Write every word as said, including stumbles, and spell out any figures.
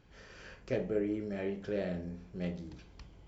Cadbury Marie Claire and Maggi